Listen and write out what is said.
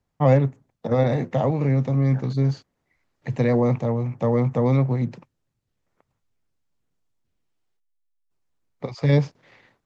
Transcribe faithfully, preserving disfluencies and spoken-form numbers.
A ver, está, está aburrido también, entonces estaría bueno, está bueno, está bueno, está bueno el jueguito. Entonces,